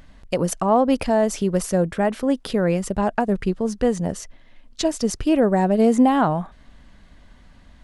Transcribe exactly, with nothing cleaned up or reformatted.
It was all because he was so dreadfully curious about other people's business, just as Peter Rabbit is now.